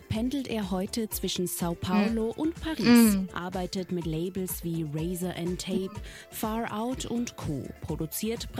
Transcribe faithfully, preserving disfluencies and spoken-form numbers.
pendelt er heute zwischen Sao Paulo mhm. und Paris, mhm. arbeitet mit Labels wie Razor and Tape, Far Out und Co., produziert